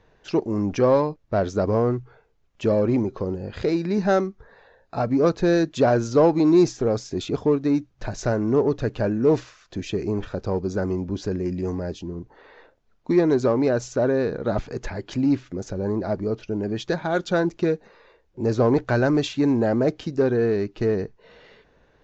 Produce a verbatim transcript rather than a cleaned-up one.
رو اونجا بر زبان جاری میکنه. خیلی هم ابیات جذابی نیست راستش، یه خورده تصنع و تکلف توشه این خطاب زمین بوس لیلی و مجنون. گویا نظامی از سر رفع تکلیف مثلا این ابیات رو نوشته، هرچند که نظامی قلمش یه نمکی داره که